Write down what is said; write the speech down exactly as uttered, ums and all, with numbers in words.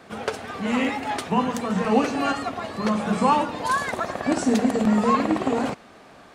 E vamos fazer a última com o nosso pessoal.